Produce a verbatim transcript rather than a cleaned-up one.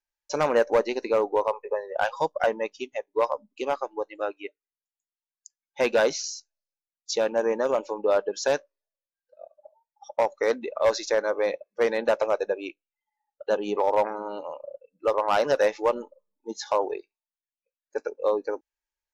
senang melihat wajahnya ketika gua akan memberikan ini. I hope I make him happy. Gua akan, gua akan membuatnya bahagia. Hey guys, China Reina run from the other side. Oke, okay. Oh si China Reina datang katanya dari dari lorong lorong lain, kata everyone meets hallway. Oh,